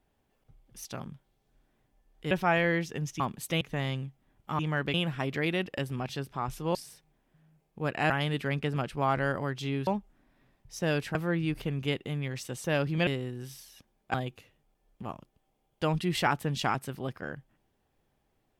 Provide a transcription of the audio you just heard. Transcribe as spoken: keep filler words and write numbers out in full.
System. Humidifiers and steam, um, stink thing. Um, steamer, being hydrated as much as possible. Whatever, trying to drink as much water or juice. So, whatever you can get in your system. So, humidity is like, well, don't do shots and shots of liquor.